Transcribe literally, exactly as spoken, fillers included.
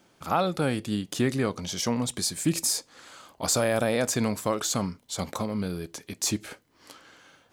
generelt og i de kirkelige organisationer specifikt. Og så er der af og til nogle folk, som, som kommer med et, et tip.